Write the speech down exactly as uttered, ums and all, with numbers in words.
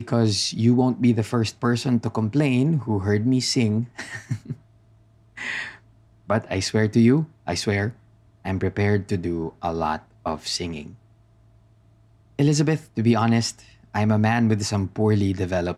because you won't be the first person to complain who heard me sing. But I swear to you, I swear, I'm prepared to do a lot of singing. Elizabeth, to be honest, I'm a man with some poorly developed